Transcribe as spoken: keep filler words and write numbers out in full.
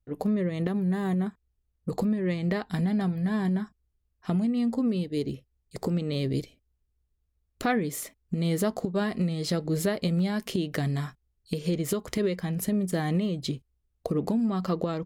rukumi rwenda munaana, rukumi rwenda ana na munaana hamwe n'enkumi ibiri ikumi n'ebiri. Paris neeza kuba neejaguza emyaka igana eherize okutebeekanisa emizaano egi kuruga omu mwaka gwa